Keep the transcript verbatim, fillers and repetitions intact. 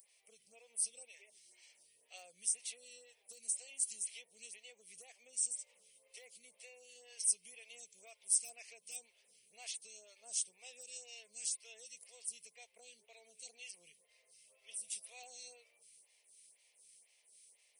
пред Народно събрание. А, мисля, че те не са истински, понеже ние го видяхме и с техните събирания, когато станаха там нашата, нашето МВР, нашата едиквост и така правим парламентарни избори. Мисля, че това